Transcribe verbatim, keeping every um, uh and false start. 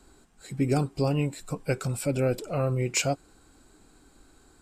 He began planning a Confederate Army chapter.